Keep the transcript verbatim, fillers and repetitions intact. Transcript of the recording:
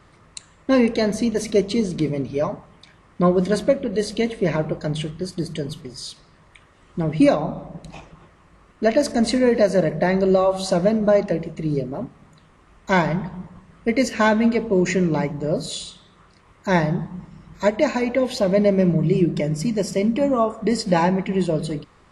Now you can see the sketch is given here. Now with respect to this sketch, we have to construct this distance piece. Now here, let us consider it as a rectangle of seven by thirty-three millimeters, and it is having a portion like this, and at a height of seven millimeters only, you can see the center of this diameter is also given.